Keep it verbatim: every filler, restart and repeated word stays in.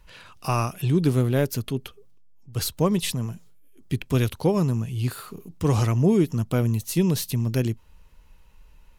А люди виявляються тут безпомічними, підпорядкованими, їх програмують на певні цінності, моделі